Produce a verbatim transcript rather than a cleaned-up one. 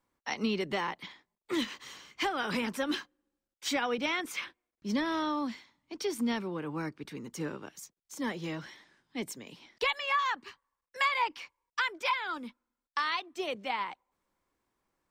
I needed that. Hello, handsome. Shall we dance? You know, it just never would have worked between the two of us. It's not you. It's me. Get me up! Medic! I'm down! I did that.